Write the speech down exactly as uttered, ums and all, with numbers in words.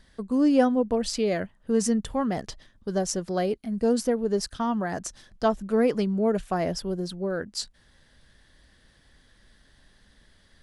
or Guglielmo Borsier, who is in torment with us of late, and goes there with his comrades, doth greatly mortify us with his words.